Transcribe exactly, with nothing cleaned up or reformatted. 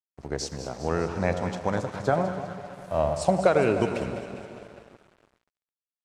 보겠습니다. 올 한 해 정치권에서 가장 어, 성과를 높인